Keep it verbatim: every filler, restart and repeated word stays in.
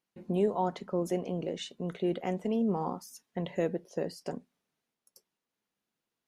New articles in English include Anthony Maass and Herbert Thurston.